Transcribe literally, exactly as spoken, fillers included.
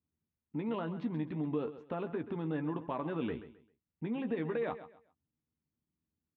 നിങ്ങൾ അഞ്ച് മിനിറ്റ് മുമ്പ് സ്ഥലത്ത് എത്തുമെന്ന് എന്നോട് പറഞ്ഞതല്ലേ? നിങ്ങൾ ഇത് എവിടെയാ?